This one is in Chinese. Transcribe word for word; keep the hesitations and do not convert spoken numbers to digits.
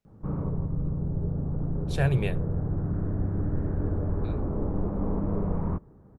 山里面。嗯，